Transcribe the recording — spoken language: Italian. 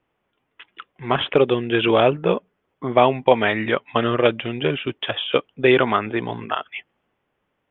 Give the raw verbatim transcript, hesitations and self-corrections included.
Mastro Don Gesualdo va un po' meglio, ma non raggiunge il successo dei romanzi mondani.